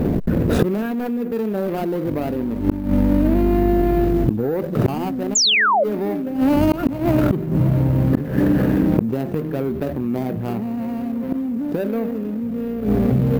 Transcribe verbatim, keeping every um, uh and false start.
सुना मैंने तेरे नए वाले के बारे में, बहुत खास है ना तेरे लिए वो। जैसे कल तक मैं था, चलो